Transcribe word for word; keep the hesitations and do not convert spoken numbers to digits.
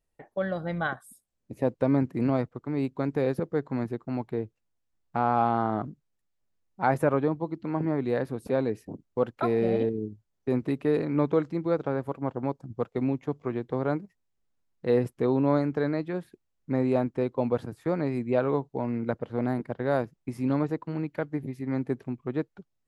con los demás. Exactamente, y no, después que me di cuenta de eso, pues comencé como que a, a desarrollar un poquito más mis habilidades sociales, Ok, porque sentí que no todo el tiempo iba a trabajar de forma remota, porque muchos proyectos grandes, este, uno entra en ellos mediante conversaciones y diálogos con las personas encargadas, y si no me sé comunicar, difícilmente entro a un proyecto.